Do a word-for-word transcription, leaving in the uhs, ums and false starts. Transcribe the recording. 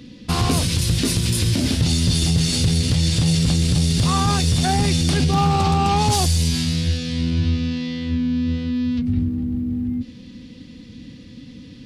I hate people!